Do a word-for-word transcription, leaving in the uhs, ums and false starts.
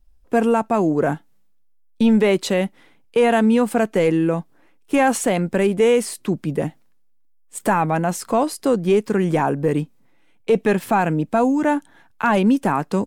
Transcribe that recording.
per la paura. Invece era mio fratello, che ha sempre idee stupide. Stava nascosto dietro gli alberi e per farmi paura ha imitato